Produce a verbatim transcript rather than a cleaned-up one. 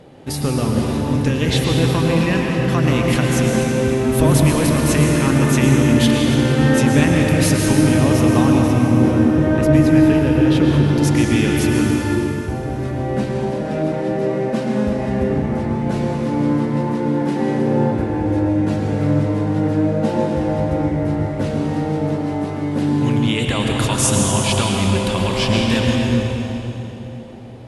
Verlangen. Und der Rest von der Familie kann eh kein sein. Falls wir uns mit zehn trennen, zehn umstehen. Sie werden nicht wissen von mir, also alleine sind. Ein bisschen mehr Frieden wäre schon gut, das gebe ich ja zu. Und jeder an der Kasse anstehen, wie man Tal schneiden.